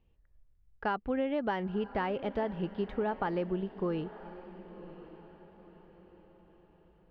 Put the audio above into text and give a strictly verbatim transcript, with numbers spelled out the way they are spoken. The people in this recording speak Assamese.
কাপোৰেৰে বান্ধি তাই এটা ঢেঁকীথোৰা পালে বুলি কৈ